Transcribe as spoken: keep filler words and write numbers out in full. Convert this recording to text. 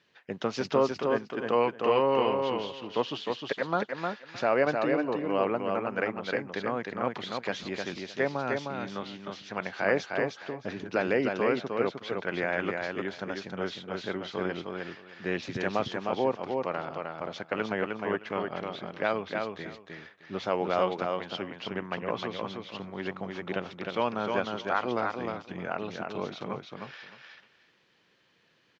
Entonces, todo, todo, todo, todo, todo sus, sus, todos sus, sus temas, o sea, obviamente, o sea, obviamente yo lo, lo hablan de una manera inocente, ¿no? De que no, pues es que así es el sistema, así no, no se maneja esto, así es la ley y todo eso, pero pues en realidad lo que ellos están haciendo es hacer uso del, del sistema a su favor, pues para, para sacarle el mayor provecho a, a los empleados. Este, los abogados también son, son bien mañosos, son, son muy de confundir a las personas, de asustarlas, de intimidarlas y todo eso, ¿no?